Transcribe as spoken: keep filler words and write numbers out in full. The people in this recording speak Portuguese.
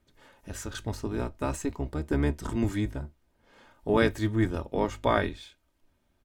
essa responsabilidade está a ser completamente removida ou é atribuída aos pais